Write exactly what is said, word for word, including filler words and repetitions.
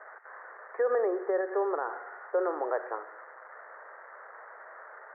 Kyo mene itere tomra tono mongatang.